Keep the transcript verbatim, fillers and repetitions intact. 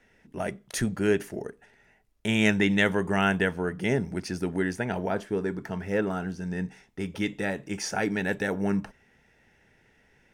like too good for it. And they never grind ever again, which is the weirdest thing. I watch people, they become headliners and then they get that excitement at that one point.